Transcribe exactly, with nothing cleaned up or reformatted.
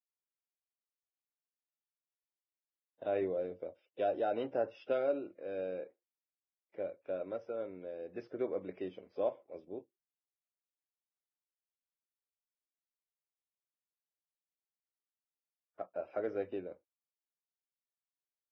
ايوه ايوه فاهم. يع- يعني انت هتشتغل آه، ك كمثلا ديسكتوب ابلكيشن، صح؟ مظبوط. ح- حاجه زي كده.